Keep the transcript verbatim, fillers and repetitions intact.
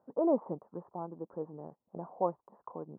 "Innocent," responded the prisoner, in a hoarse, discordant